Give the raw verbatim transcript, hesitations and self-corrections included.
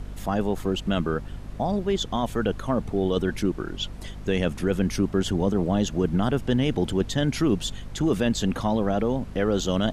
five oh first member always offered a carpool other troopers. They have driven troopers who otherwise would not have been able to attend troops to events in Colorado, Arizona,